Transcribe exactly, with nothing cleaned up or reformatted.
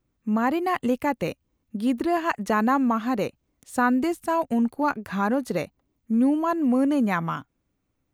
ᱢᱟᱨᱮᱱᱟᱜ ᱞᱮᱠᱟᱛᱮ, ᱜᱤᱫᱽᱨᱟᱹ ᱟᱜ ᱡᱟᱱᱟᱢ ᱢᱟᱦᱟ ᱨᱮ ᱥᱟᱸᱫᱮᱥ ᱥᱟᱣ ᱩᱱᱠᱩᱣᱟᱜ ᱜᱷᱟᱨᱚᱸᱡᱽ ᱨᱮ ᱧᱩᱢᱟᱱ ᱢᱟᱹᱱ ᱮ ᱧᱟᱢᱟ ᱾